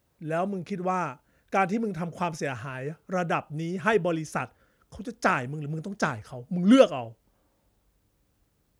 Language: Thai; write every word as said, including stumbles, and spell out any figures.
แล้วมึงคิดว่าการที่มึงทำความเสียหายระดับนี้ให้บริษัทเขาจะจ่ายมึงหรือมึงต้องจ่ายเขามึงเลือกเอา